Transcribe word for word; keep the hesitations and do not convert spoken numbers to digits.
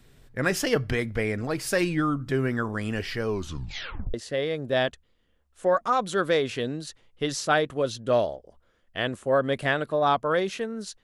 And I say a big band, like say you're doing arena shows. Saying that for observations, his sight was dull, and for mechanical operations,